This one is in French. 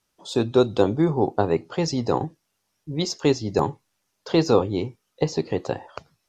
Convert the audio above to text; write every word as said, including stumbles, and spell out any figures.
On se dote d'un bureau avec président, vice-président, trésorier et secrétaire.